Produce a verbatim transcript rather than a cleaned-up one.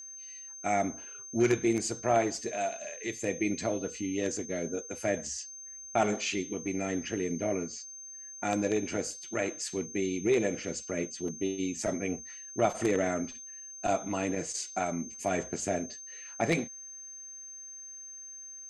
um, would have been surprised uh, if they'd been told a few years ago that the Fed's balance sheet would be nine trillion dollars and that interest rates would be, real interest rates would be something roughly around uh, minus um, five percent. I think